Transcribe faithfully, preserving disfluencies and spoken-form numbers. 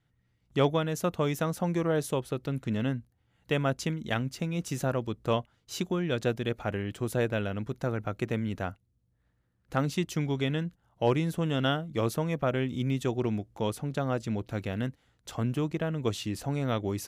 여관에서 더 이상 선교를 할 수 없었던 그녀는 때마침 양챙이 지사로부터 시골 여자들의 발을 조사해달라는 부탁을 받게 됩니다. 당시 중국에는 어린 소녀나 여성의 발을 인위적으로 묶어 성장하지 못하게 하는 전족이라는 것이 성행하고